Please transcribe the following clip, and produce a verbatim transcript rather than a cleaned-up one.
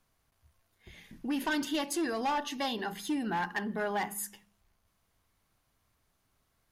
We find here too a large vein of humour and burlesque.